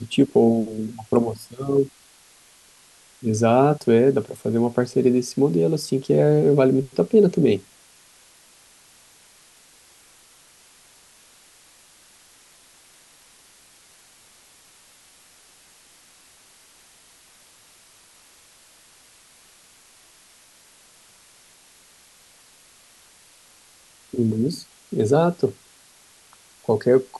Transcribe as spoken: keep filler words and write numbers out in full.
tipo uma promoção. Exato, é, dá para fazer uma parceria desse modelo, assim, que é, vale muito a pena também. Isso, exato. Qualquer